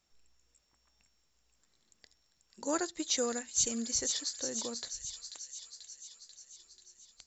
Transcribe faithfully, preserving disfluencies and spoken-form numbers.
город печора семьдесят шестой год